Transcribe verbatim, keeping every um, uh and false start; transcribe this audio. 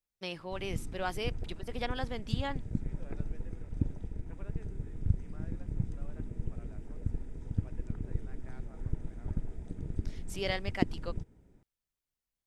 Mejores, pero hace, yo pensé que ya no las vendían. Sí, todavía las venden, pero ¿te acuerdas que mi madre las compraba era como para las once, para tenerlas ahí en la casa, para comer a ver? Sí, era el mecatico